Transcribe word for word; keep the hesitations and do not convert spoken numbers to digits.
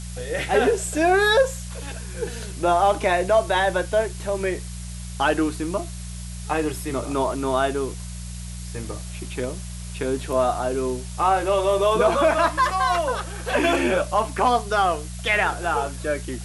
Yeah. Are you serious? No, okay, not bad, but don't tell me idol Simba. Idol Simba. No, no, no idol Simba. Chill, chill, try idol. Ah, no, no, no, no, no, no, no. Of course, no. Get out. No, I'm joking.